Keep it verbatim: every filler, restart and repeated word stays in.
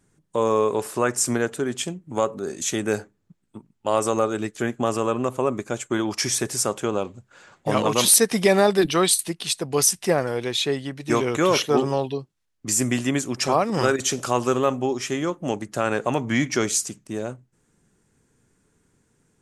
O, o Flight Simulator için va- şeyde mağazalarda, elektronik mağazalarında falan birkaç böyle uçuş seti satıyorlardı. Ya uçuş Onlardan seti genelde joystick işte basit yani öyle şey gibi değil yok öyle yok tuşların bu olduğu. bizim bildiğimiz Var uçaklar mı? için kaldırılan bu şey yok mu bir tane ama büyük joystickti ya.